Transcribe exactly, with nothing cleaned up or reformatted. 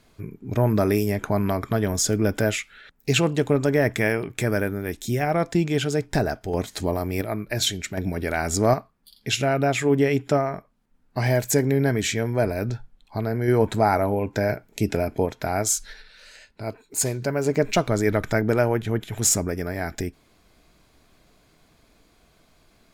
ronda lények vannak, nagyon szögletes, és ott gyakorlatilag el kell keveredned egy kijáratig, és az egy teleport valamiért, ez sincs megmagyarázva, és ráadásul ugye itt a, a hercegnő nem is jön veled, hanem ő ott vár, ahol te kiteleportálsz. Tehát szerintem ezeket csak azért rakták bele, hogy, hogy hosszabb legyen a játék.